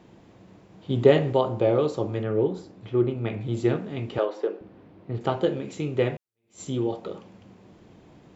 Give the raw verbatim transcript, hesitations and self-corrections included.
He then bought barrels of minerals including magnesium and calcium and started mixing them with seawater